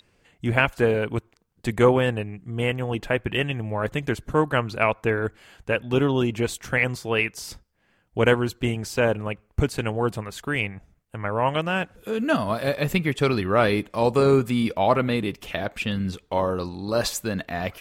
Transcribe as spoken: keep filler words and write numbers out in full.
you have to with to go in and manually type it in anymore. I think there's programs out there that literally just translates whatever's being said and like puts it in words on the screen. Am I wrong on that? Uh, no, I, I think you're totally right. Although the automated captions are less than accurate